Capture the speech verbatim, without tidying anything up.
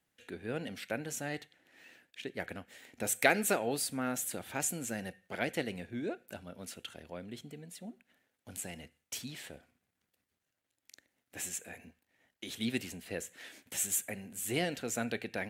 Gehirn imstande seid, ja genau, das ganze Ausmaß zu erfassen, seine Breite, Länge, Höhe, da haben wir unsere drei räumlichen Dimensionen, und seine Tiefe. Das ist ein, ich liebe diesen Vers, das ist ein sehr interessanter Gedanke.